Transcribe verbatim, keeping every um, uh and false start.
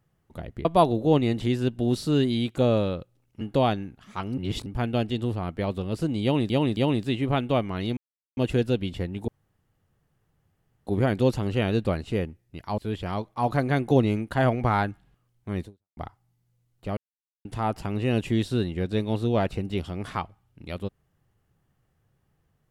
改变。抱股过年其实不是一个判断行情判断进出场的标准，而是你用你用你用你自己去判断嘛，你有没有缺这笔钱？你股票你做长线还是短线？你凹就是想要凹看看过年开红盘，那你出场吧。只要它长线的趋势，你觉得这间公司未来前景很好，你要做。